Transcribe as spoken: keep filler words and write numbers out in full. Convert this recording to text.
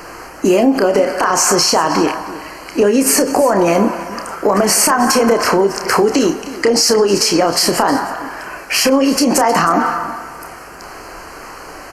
严格的大师下令。有一次过年，我们上千的徒徒弟跟师父一起要吃饭，师父一进斋堂，